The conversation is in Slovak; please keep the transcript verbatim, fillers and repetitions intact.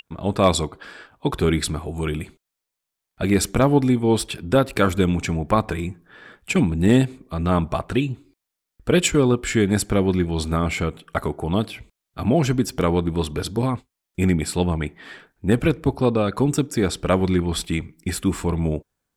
otázok, o ktorých sme hovorili. Ak je spravodlivosť dať každému, čo mu patrí, čo mne a nám patrí? Prečo je lepšie nespravodlivosť znášať ako konať? A môže byť spravodlivosť bez Boha? Inými slovami, nepredpokladá koncepcia spravodlivosti istú formu